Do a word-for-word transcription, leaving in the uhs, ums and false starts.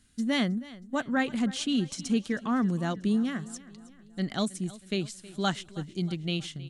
Then, what right had she to take your arm without being asked? And Elsie's face flushed with indignation.